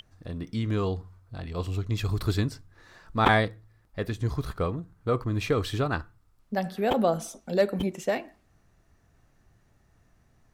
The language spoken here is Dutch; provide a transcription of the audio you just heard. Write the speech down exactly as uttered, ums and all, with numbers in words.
En de e-mail, nou, die was ons ook niet zo goed gezind. Maar het is nu goed gekomen. Welkom in de show, Susanna. Dankjewel, Bas. Leuk om hier te zijn.